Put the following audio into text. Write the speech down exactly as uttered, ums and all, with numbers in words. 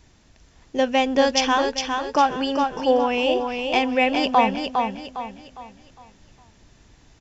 Lavender Chang, Godwin Koay and Remy Ong.